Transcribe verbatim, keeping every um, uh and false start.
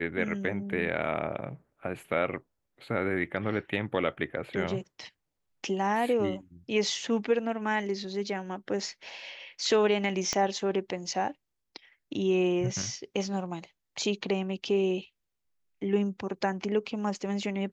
eh, de repente Mm, a, a estar, o sea, dedicándole tiempo a la aplicación. directo. Claro, Sí, y es súper normal, eso se llama pues sobreanalizar, sobrepensar y ujú, es, es normal. Sí, créeme que lo importante y lo que más te mencioné